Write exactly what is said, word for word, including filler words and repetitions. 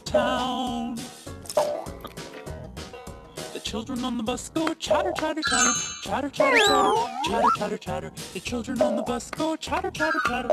town. The children on the bus go chatter, chatter, chatter, chatter, chatter, chatter, chatter, chatter, chatter. The children on the bus go chatter, chatter, chatter.